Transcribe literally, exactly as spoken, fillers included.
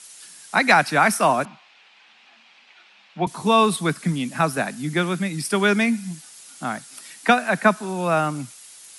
I got you. I saw it. We'll close with communion. How's that? You good with me? You still with me? All right. A couple, um,